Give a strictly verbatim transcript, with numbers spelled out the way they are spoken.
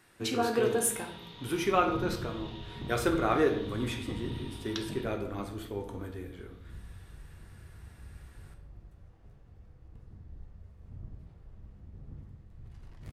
Vzrušivá prostě groteska. Vzrušivá groteska, no. Já jsem právě, oni všichni chtějí vždycky dát do názvu slovo komedie, že jo.